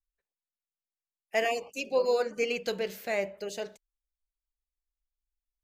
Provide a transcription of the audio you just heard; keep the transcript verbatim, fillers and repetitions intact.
Era tipo col delitto perfetto, cioè il